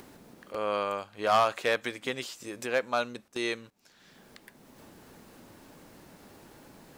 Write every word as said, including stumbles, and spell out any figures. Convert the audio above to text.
Äh, ja, okay, beginne ich direkt mal mit dem